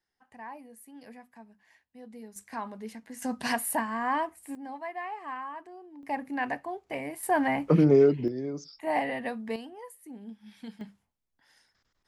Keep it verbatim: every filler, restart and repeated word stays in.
Atrás, assim, eu já ficava, meu Deus, calma, deixa a pessoa passar, senão vai dar errado, não quero que nada aconteça, né? Meu Deus. Sério, era bem assim.